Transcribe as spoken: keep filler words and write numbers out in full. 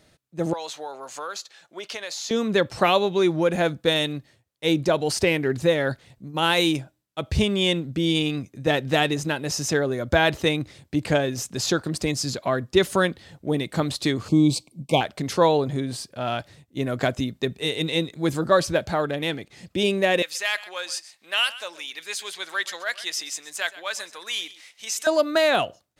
the roles were reversed, we can assume there probably would have been a double standard there. My opinion being that that is not necessarily a bad thing because the circumstances are different when it comes to who's got control and who's, uh, you know, got the, the in, in with regards to that power dynamic. Being that if Zach was not the lead, if this was with Rachel Recchia season and Zach wasn't the lead, he's still a male.